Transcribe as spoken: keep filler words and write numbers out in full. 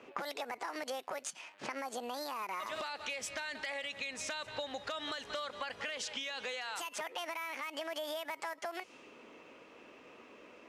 खुल के बताओ, मुझे कुछ समझ नहीं आ रहा। पाकिस्तान तहरीक इंसाफ को मुकम्मल तौर पर क्रश किया गया। अच्छा छोटे इमरान खान जी, मुझे ये बताओ तुम